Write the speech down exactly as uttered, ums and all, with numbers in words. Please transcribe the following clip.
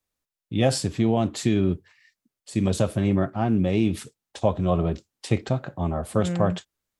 Yes, if you want to see myself and Emer and Maeve talking all about TikTok on our first mm. part